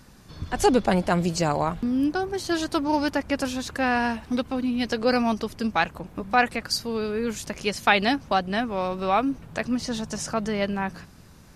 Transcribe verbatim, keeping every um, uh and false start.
A co by pani tam widziała? No myślę, że to byłoby takie troszeczkę dopełnienie tego remontu w tym parku. Bo park jak swój już taki jest fajny, ładny, bo byłam. Tak myślę, że te schody jednak